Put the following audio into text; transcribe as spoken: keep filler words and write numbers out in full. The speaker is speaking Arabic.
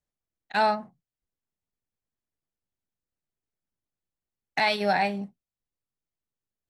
اه. ايوه ايوه.